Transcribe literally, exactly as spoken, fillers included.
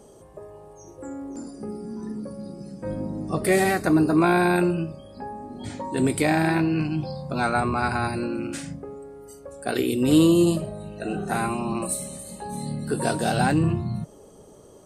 Oke teman-teman, demikian pengalaman kali ini tentang kegagalan